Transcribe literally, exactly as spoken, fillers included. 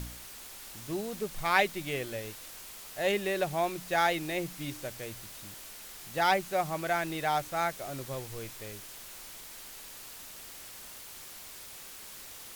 दूध फाटि गेल अछि एहि लेल हम चाय नहि पी सकैत छी जाहिसँ हमरा निराशाक अनुभव होइत अछि।